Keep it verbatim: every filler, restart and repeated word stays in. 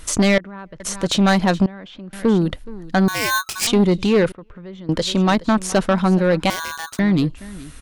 snared rabbits that she might have nourishing food, and shoot a deer for provision that she might not suffer hunger again on the journey.